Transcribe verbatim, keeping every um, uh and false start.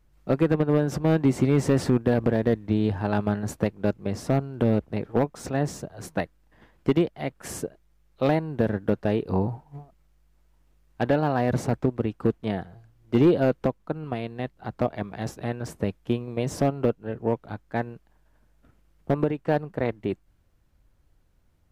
Oke teman-teman semua, di sini saya sudah berada di halaman stack dot meson dot network slash stack. Jadi xlender dot i o adalah layer satu berikutnya. Jadi uh, token mainnet atau M S N staking meson dot network akan memberikan kredit